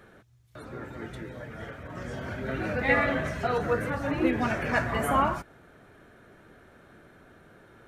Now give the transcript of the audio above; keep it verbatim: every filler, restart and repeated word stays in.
And, oh, what's happening? We want to cut this off.